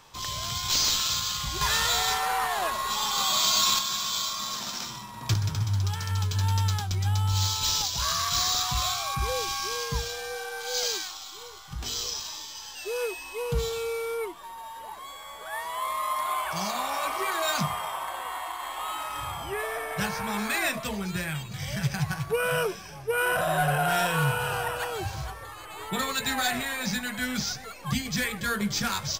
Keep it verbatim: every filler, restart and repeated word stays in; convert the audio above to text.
My man throwing down. Woo! Woo! Oh, what I want to do right here is introduce D J Dirty Chops.